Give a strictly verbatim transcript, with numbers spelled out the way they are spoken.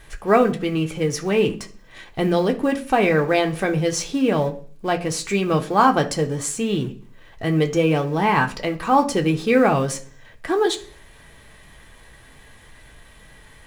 groaned beneath his weight, and the liquid fire ran from his heel like a stream of lava to the sea. And Medea laughed and called to the heroes, "Come